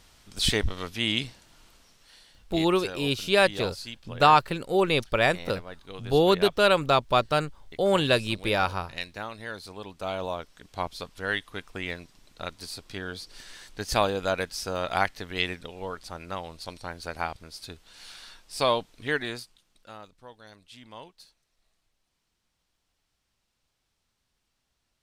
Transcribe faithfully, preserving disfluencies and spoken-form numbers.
the shape of a V. पूर्व Asia च दाखल होने परैंत्त बौद्ध धर्म दा पतन होन लगी पेआ हा। And down here is a little dialogue. It pops up very quickly and uh, disappears to tell you that it's uh, activated or it's unknown. Sometimes that happens too. So here it is, uh, the program Gmote.